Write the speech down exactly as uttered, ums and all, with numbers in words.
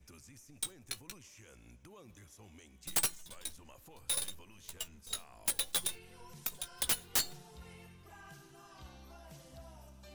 duzentos e cinquenta Evolution do Anderson Mendes. Mais uma força Evolution Sound.